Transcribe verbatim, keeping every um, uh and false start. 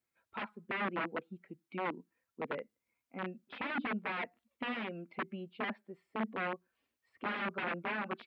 possibility of what he could do with it. And changing that theme to be just a simple scale going down, which